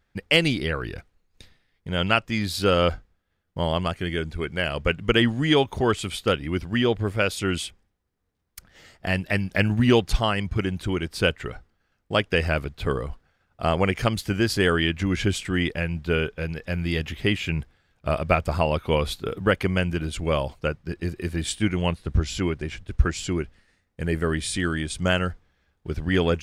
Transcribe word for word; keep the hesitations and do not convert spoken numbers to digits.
in any area. You know, not these, uh, well, I'm not going to get into it now, but but a real course of study with real professors and, and, and real time put into it, et cetera, like they have at Touro. Uh, when it comes to this area, Jewish history and uh, and and the education uh, about the Holocaust, uh, recommended as well. That if, if a student wants to pursue it, they should pursue it in a very serious manner with real education.